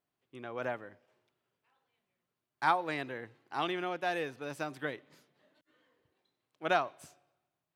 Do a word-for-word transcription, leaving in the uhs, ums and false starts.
you know, whatever. Outlander. Outlander. I don't even know what that is, but that sounds great. What else?